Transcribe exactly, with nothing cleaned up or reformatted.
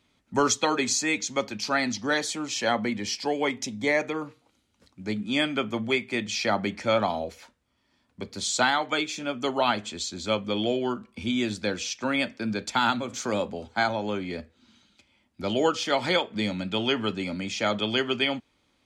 Verse thirty-six, but the transgressors shall be destroyed together. The end of the wicked shall be cut off. But the salvation of the righteous is of the Lord. He is their strength in the time of trouble. Hallelujah. The Lord shall help them and deliver them. He shall deliver them